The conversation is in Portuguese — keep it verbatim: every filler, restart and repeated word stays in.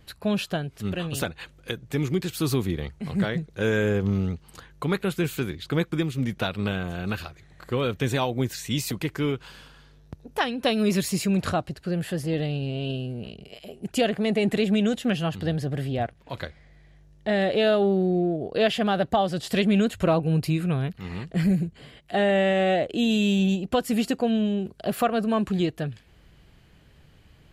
constante hum. para mim. Sara, temos muitas pessoas a ouvirem, ok? um, como é que nós podemos fazer isto? Como é que podemos meditar na, na rádio? Tens aí algum exercício? O que é que... Tenho, tenho um exercício muito rápido que podemos fazer em, em teoricamente em três minutos, mas nós podemos abreviar. Ok. Uh, é, o, é a chamada pausa dos três minutos, por algum motivo, não é? Uhum. uh, e pode ser vista como a forma de uma ampulheta.